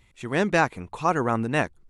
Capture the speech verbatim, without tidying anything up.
She ran back and caught her around the neck.